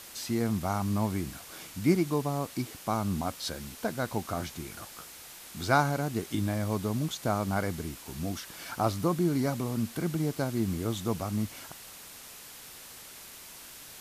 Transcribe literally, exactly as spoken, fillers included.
Siem vám novinu. Dirigoval ich pán Macen, tak ako každý rok. V záhrade iného domu stál na rebríku muž a zdobil jabloň trblietavými ozdobami